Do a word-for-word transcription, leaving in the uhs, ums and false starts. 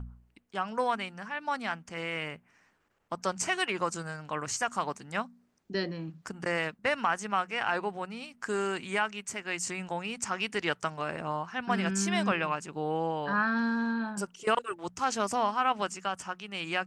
양로원에 있는 할머니한테 어떤 책을 읽어주는 걸로 시작하거든요. 네네. 근데 맨 마지막에 알고 보니 그 이야기 책의 주인공이 자기들이었던 거예요. 할머니가 치매에 음, 걸려가지고. 아, 그래서 기억을 못 하셔서 할아버지가 자기네 이야기